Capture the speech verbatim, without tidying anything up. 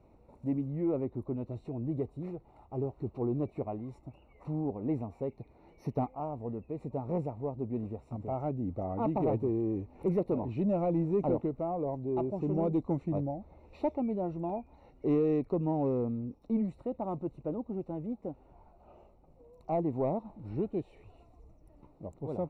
des milieux avec connotation négative, alors que pour le naturaliste, pour les insectes, c'est un havre de paix, c'est un réservoir de biodiversité. Un paradis, paradis un qui paradis. a été Exactement. généralisé alors, quelque part lors de ces mois de confinement. Ouais. Chaque aménagement est comment, euh, illustré par un petit panneau que je t'invite à aller voir. Je te suis. Alors pour voilà. ça,